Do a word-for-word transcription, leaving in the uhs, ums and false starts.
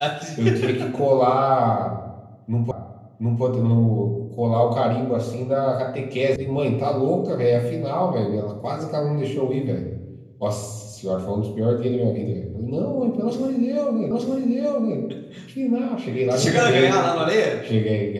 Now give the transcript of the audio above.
Eu tive que colar, não, não pode no, colar o carimbo assim da catequese. Mãe, tá louca, velho, é a final, velho. Ela quase que ela não deixou eu ir, velho. Nossa senhora, foi um dos piores dias da minha vida, velho. Não, mãe, pelo amor de Deus, velho, pelo amor de Deus, velho. Final, cheguei lá. Chegando a ganhar lá no Areia? Cheguei,